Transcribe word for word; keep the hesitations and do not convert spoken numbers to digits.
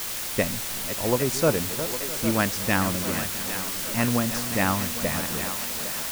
Then, all of a sudden, he went down again, and went down badly.